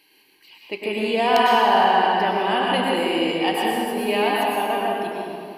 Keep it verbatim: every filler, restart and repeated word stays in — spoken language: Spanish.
Te quería llamar desde hace unos días para platicar.